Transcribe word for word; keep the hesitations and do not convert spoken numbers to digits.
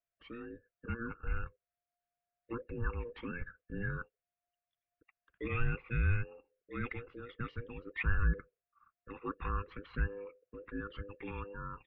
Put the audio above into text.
T R Authority, yeah. Therefore, law enforcement is a child of repentance and reviews in the blower.